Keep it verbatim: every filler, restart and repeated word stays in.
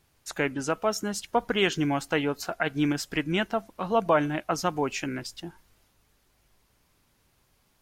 Кибернетическая безопасность по-прежнему остается одним из предметов глобальной озабоченности.